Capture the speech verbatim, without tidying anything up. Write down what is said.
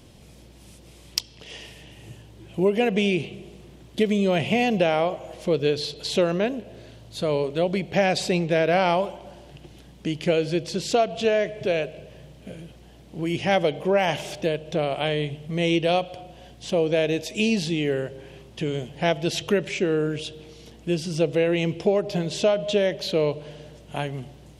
We're going to be giving you a handout for this sermon, so they'll be passing that out because it's a subject that uh, we have a graph that uh, I made up so that it's easier to have the scriptures. This is a very important subject, so I'm